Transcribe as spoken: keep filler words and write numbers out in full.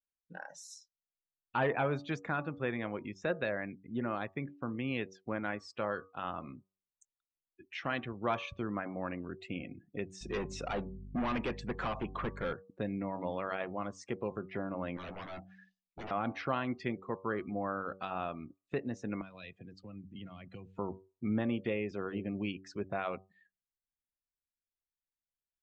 Nice. I, I was just contemplating on what you said there, and you know, I think for me, it's when I start um, trying to rush through my morning routine. It's it's I want to get to the coffee quicker than normal, or I want to skip over journaling. I want to, you know, I'm trying to incorporate more um, fitness into my life, and it's when you know I go for many days or even weeks without